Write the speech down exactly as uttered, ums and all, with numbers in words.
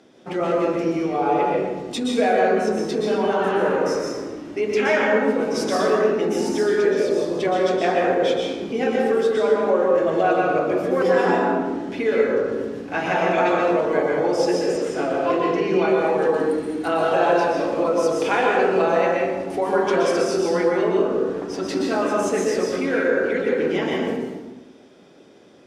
Drug and D U I, two veterans and two mental health courts. The entire movement started in Sturgis with Judge Etheridge. He had the first drug court in eleven, but before that, Pierre uh, had a pilot program, oh six, uh, in the D U I court uh, that was piloted by former Justice Lori Wilbur. So two thousand six, so Pierre, you're the beginning.